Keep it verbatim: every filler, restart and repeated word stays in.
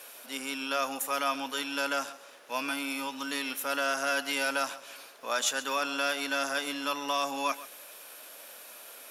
يهده الله فلا مضل له ومن يضلل فلا هادي له وأشهد أن لا إله إلا الله وحده